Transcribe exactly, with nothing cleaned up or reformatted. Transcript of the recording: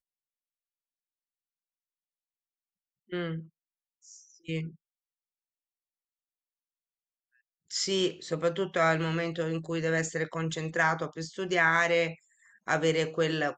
Mm, sì. Sì, soprattutto al momento in cui deve essere concentrato per studiare, avere quel,